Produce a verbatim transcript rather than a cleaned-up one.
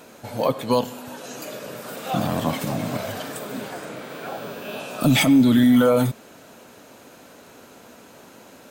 الله أكبر. بسم الله الرحمن الرحيم. الحمد لله